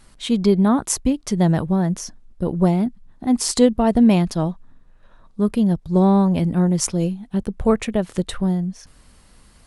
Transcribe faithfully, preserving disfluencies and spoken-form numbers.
She did not speak to them at once, but went and stood by the mantel, looking up long and earnestly at the portrait of the twins.